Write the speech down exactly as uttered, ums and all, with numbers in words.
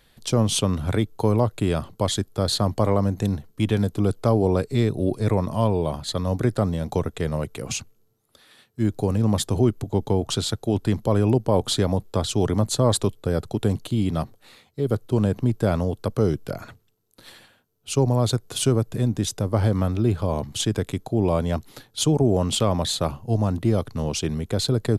Johnson rikkoi lakia passittaessaan parlamentin pidennetylle tauolle E U-eron alla, sanoo Britannian korkein oikeus. Y K:n ilmastohuippukokouksessa kuultiin paljon lupauksia, mutta suurimmat saastuttajat, kuten Kiina, eivät tuoneet mitään uutta pöytään. Suomalaiset syövät entistä vähemmän lihaa, sitäkin kuullaan, ja suru on saamassa oman diagnoosin, mikä selkeyttää